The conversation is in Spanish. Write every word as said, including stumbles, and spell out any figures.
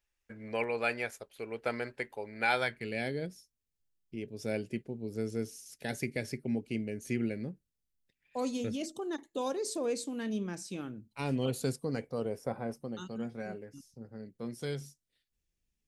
no lo dañas absolutamente con nada que le hagas. Y pues el tipo pues es, es casi, casi como que invencible, ¿no? Oye, ¿y Pues, es con actores o es una animación? ah, no, es, es con actores, ajá, es con Ah, actores reales. Ajá, entonces,